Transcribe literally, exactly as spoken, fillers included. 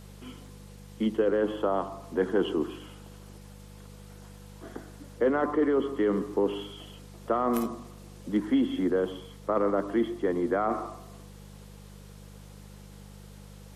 y Teresa de Jesús. En aquellos tiempos tan difíciles para la cristianidad,